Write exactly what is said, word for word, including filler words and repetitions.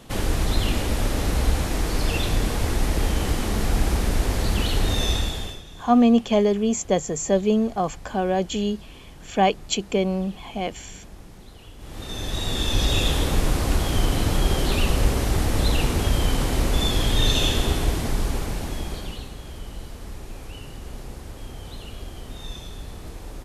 How many calories does a serving of Karaage Fried Chicken have?